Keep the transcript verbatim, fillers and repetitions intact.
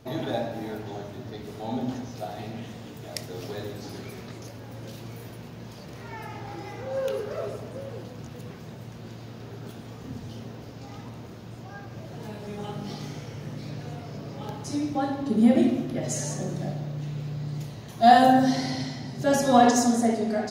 To do that, we are going to take a moment to sign the wedding certificate. Two, one, can you hear me? Yes, okay. Um, first of all, I just want to say congratulations.